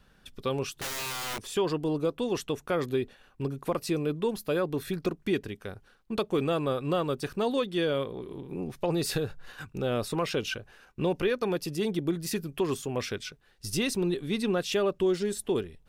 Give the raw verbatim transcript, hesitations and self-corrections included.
потому что все уже было готово, что в каждый многоквартирный дом стоял был фильтр Петрика. Ну, такой нано, нанотехнология, ну, вполне себе э, сумасшедшая. Но при этом эти деньги были действительно тоже сумасшедшие. Здесь мы видим начало той же истории.